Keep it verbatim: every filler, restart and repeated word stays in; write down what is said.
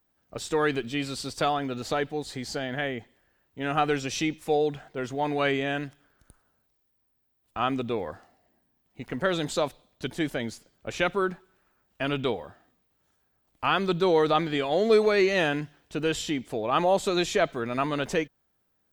a story that Jesus is telling the disciples. He's saying, hey, you know how there's a sheepfold? There's one way in. I'm the door. He compares himself to two things, a shepherd and a door. I'm the door. I'm the only way in to this sheepfold. I'm also the shepherd, and I'm going to take